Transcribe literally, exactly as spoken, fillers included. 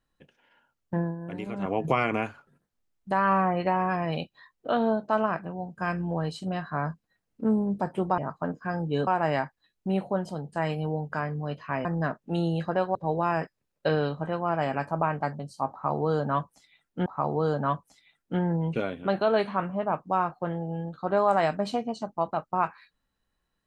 อือันนี้เขาถามว่ามกว้างๆนะได้ได้เออตลาดในวงการมวยใช่ไหมคะอืมปัจจุบันอะค่อนข้างเยอะว่าอะไรอะมีคนสนใจในวงการมวยไทยมันอะมีเขาเรียกว่าเพราะว่าเออเขาเรียกว่าอะไรอะรัฐบาลดันเป็นซอฟต์พาวเวอร์เนาะอืมพาวเวอร์เนาะอืมใช่ครับมันก็เลยทำให้แบบว่าคนเขาเรียกว่าอะไรอะไม่ใช่แค่เฉพาะแบบว่า